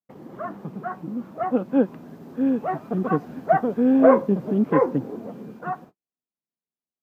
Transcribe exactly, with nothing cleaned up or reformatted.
Interesting. It's interesting.